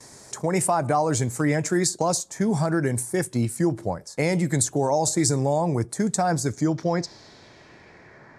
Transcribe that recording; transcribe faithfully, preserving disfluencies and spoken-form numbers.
twenty-five dollars in free entries, plus two hundred fifty fuel points. And you can score all season long with two times the fuel points